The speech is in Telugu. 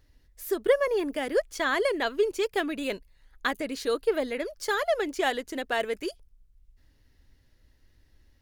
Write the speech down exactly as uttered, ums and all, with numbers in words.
సుబ్రమణియన్ గారు చాలా నవ్వించే కమెడియన్. అతడి షోకి వెళ్ళడం చాలా మంచి ఆలోచన పార్వతీ.